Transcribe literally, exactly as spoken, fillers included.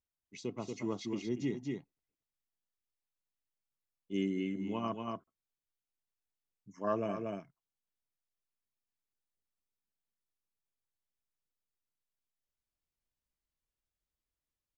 Je ne sais pas si tu vois ce que je vais dire. Et moi, voilà.